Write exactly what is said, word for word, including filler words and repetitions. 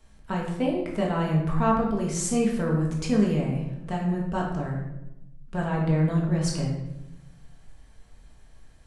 I think that I am probably safer with Tillier than with Butler, but I dare not risk it.